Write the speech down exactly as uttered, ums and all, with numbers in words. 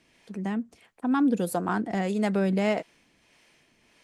Şekilde. Tamamdır o zaman. Eee, yine böyle